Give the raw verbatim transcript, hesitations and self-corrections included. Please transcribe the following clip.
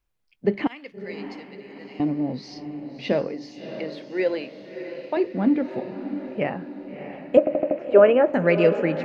The kind of creativity that animals show is is really quite wonderful. Yeah. Joining us on Radio Free